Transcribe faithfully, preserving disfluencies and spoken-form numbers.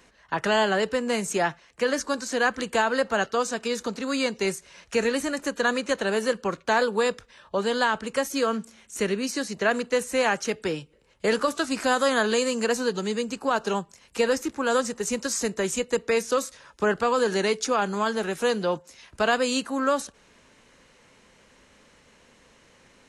Aclara la dependencia que el descuento será aplicable para todos aquellos contribuyentes que realicen este trámite a través del portal web o de la aplicación Servicios y Trámites C H P. El costo fijado en la Ley de Ingresos de dos mil veinticuatro quedó estipulado en setecientos sesenta y siete pesos por el pago del derecho anual de refrendo para vehículos